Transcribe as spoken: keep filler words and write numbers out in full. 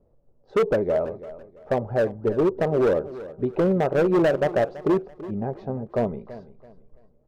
Supergirl, from her debut onwards, became a regular backup strip in Action Comics.